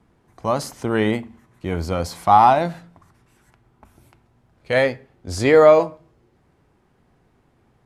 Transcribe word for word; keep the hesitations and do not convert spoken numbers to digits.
plus three gives us five. Okay, zero